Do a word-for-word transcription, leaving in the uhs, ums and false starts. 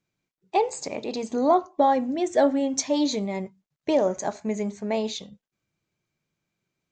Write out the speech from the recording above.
Instead, it is locked by misorientation and built of misinformation.